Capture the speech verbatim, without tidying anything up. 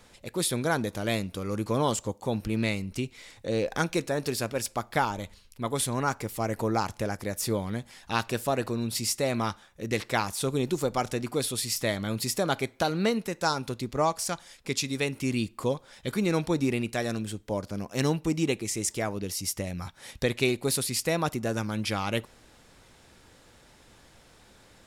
e questo è un grande talento, lo riconosco, complimenti, eh, anche il talento di saper spaccare, ma questo non ha a che fare con l'arte e la creazione, ha a che fare con un sistema del cazzo, quindi tu fai parte di questo sistema, è un sistema che talmente tanto ti proxa che ci diventi ricco, e quindi non puoi dire in Italia non mi supportano, e non puoi dire che sei schiavo del sistema, perché questo sistema ti dà da mangiare.